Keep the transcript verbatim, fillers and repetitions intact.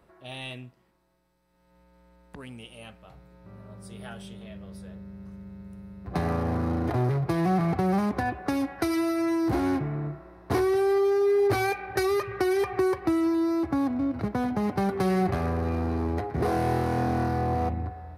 and bring the amp up. Let's see how she handles it.